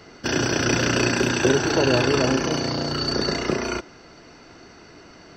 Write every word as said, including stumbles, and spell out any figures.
Verifica de arriba, ¿no?